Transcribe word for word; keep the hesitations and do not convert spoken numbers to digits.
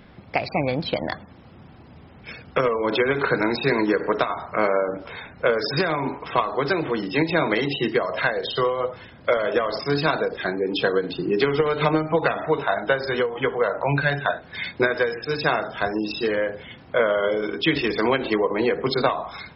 改善人权呢？呃，我觉得可能性也不大。呃呃，实际上法国政府已经向媒体表态说，呃，要私下的谈人权问题，也就是说他们不敢不谈，但是又又不敢公开谈。那在私下谈一些呃具体什么问题，我们也不知道。